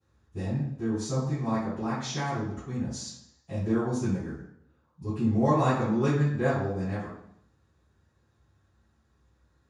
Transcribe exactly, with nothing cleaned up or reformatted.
Then there was something like a black shadow between us, and there was the nigger, looking more like a malignant devil than ever.